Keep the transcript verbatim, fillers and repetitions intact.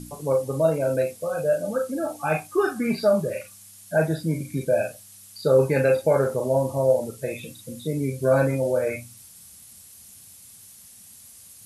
talk about the money I make by that. And I'm like, you know, I could be someday. I just need to keep at it. So again, that's part of the long haul and the patience. Continue grinding away.